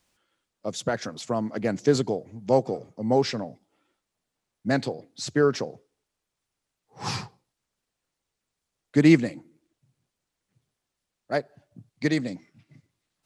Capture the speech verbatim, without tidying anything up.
of spectrums from, again, physical, vocal, emotional, mental, spiritual. Good evening. Right? Good evening.